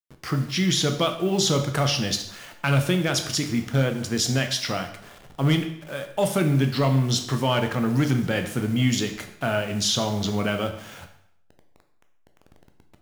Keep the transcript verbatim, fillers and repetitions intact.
producer, but also a percussionist. And I think that's particularly pertinent to this next track. I mean, uh, often the drums provide a kind of rhythm bed for the music uh, in songs and whatever.